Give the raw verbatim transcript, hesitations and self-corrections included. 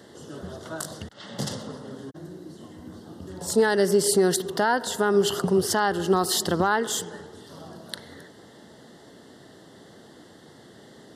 Senhoras e senhores deputados, vamos recomeçar os nossos trabalhos.